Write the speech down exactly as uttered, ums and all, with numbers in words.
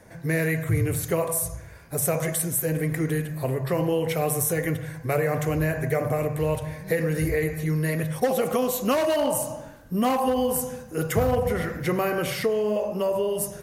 Mary, Queen of Scots. Her subjects since then have included Oliver Cromwell, Charles the Second, Marie Antoinette, the Gunpowder Plot, Henry the Eighth, you name it. Also, of course, novels! Novels, the twelve Jemima Shaw novels,